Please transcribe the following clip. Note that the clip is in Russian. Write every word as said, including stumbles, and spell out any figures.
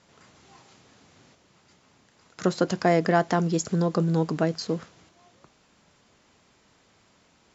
Просто такая игра, там есть много-много бойцов.